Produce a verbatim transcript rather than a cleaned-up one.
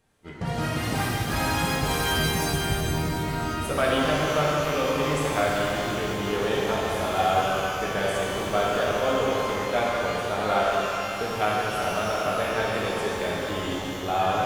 Sepanjang bulan Februari sekali beliau yang salah dengan sekumpul awal untuk kita salah Tuhan sama pada hari yang terjadi lalu